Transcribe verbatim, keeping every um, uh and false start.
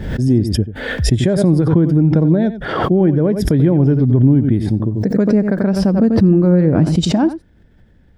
действия. Сейчас он заходит в интернет, ой, давайте споем вот эту дурную песенку. Так вот я как раз об этом говорю. А сейчас